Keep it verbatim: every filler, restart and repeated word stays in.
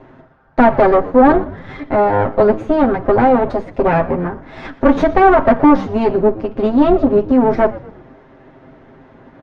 та телефон Олексія Миколайовича Скрябіна. Прочитала також відгуки клієнтів, які вже